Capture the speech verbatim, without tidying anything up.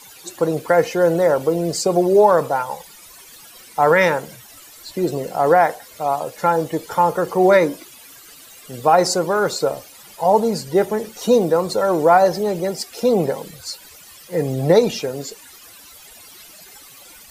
Just putting pressure in there, bringing civil war about. Iran, excuse me, Iraq, uh, trying to conquer Kuwait, and vice versa. All these different kingdoms are rising against kingdoms and nations